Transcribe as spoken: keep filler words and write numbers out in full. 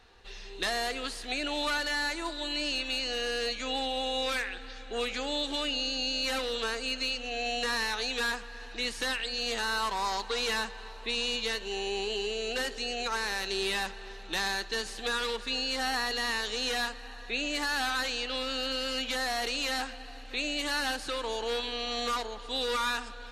لا يسمن ولا يغني من جوع وجوه يومئذ ناعمة لسعيها راضية في جنة عالية لا تسمع فيها لاغية فيها عين جارية فيها سرر مرفوعة